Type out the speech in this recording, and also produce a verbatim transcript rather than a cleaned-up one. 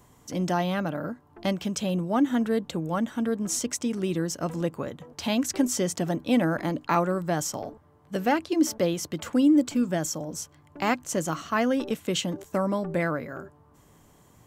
in diameter and contain one hundred to one hundred sixty liters of liquid. Tanks consist of an inner and outer vessel. The vacuum space between the two vessels acts as a highly efficient thermal barrier.